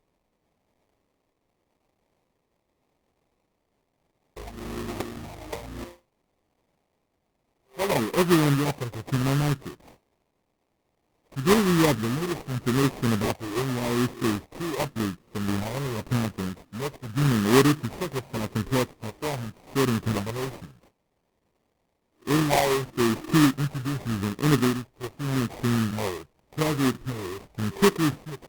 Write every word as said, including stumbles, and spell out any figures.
Hello everyone, welcome to Cinema Market. Today we have the latest information about the N Y A C's two updates from the Honor of Panthers West Virginia in order to sacrifice and collect performance according to the nomination. N Y A C's two introduces an innovative performance theme mode, targeted terror, and quickly switch